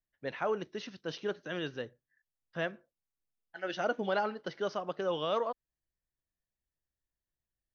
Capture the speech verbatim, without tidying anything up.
بنحاول نكتشف التشكيله تتعمل ازاي. فاهم؟ انا مش عارف هم ليه عاملين التشكيله صعبه كده وغيروا